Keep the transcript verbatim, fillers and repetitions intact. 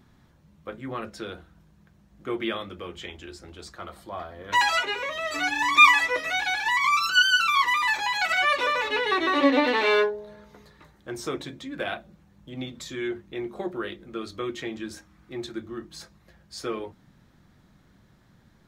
but you want it to go beyond the bow changes and just kind of fly. And so to do that, you need to incorporate those bow changes into the groups. So